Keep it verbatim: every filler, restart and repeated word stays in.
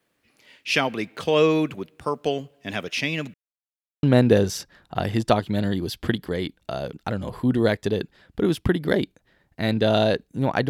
shall be clothed with purple and have a chain of Mendes. Uh, his documentary was pretty great. Uh, I don't know who directed it, but it was pretty great. And, uh, you know, I don't